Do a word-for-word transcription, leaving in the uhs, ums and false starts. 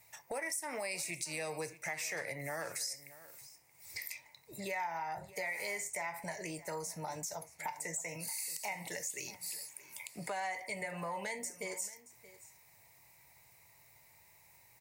What are some ways you deal with pressure and nerves? Yeah, there is definitely those months of practicing endlessly. But in the moment, it's